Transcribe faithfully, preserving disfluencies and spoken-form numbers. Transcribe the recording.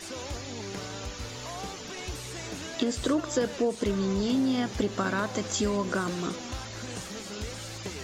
Инструкция по применению препарата Тиогамма.